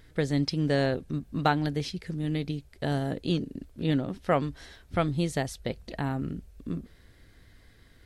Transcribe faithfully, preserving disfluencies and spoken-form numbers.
presenting the Bangladeshi community uh, in, you know, from from his aspect. Um,